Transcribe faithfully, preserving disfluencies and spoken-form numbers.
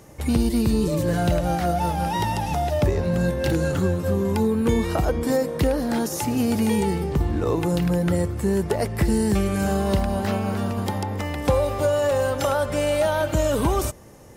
පිරීලා පෙමට හුරුණු හදක සිරිය ලොවම නැත දැකලා